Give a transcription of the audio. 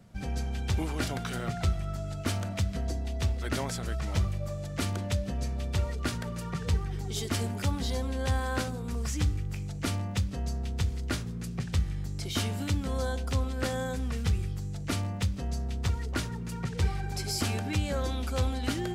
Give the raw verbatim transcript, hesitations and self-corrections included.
Ouvre ton cœur et danse avec moi. Je t'aime comme j'aime la musique, tes cheveux noirs comme la nuit, tes yeux brillants comme le